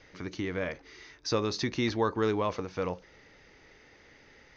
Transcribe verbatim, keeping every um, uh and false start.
for the key of A. So those two keys work really well for the fiddle.